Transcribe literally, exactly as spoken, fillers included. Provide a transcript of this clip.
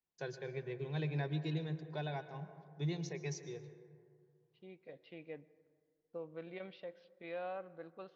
Search करके देख लूंगा, लेकिन अभी के लिए मैं तुक्का लगाता हूँ विलियम शेक्सपियर। ठीक है ठीक है, तो विलियम शेक्सपियर बिल्कुल